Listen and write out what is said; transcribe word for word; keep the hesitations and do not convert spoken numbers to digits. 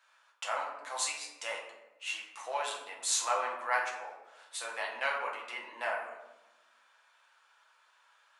Don't, cause he's dead. She poisoned him slow and gradual, so that nobody didn't know.